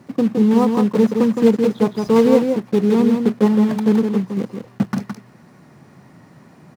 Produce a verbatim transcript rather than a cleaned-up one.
Continúa con tres conciertos Rapsodia y quería unificar en un solo concierto.